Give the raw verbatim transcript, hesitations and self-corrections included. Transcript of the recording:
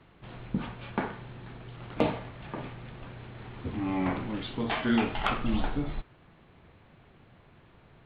Uh, we're supposed to do something like this.